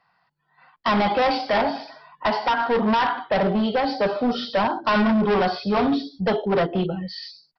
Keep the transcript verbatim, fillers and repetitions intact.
En aquestes està format per bigues de fusta amb ondulacions decoratives.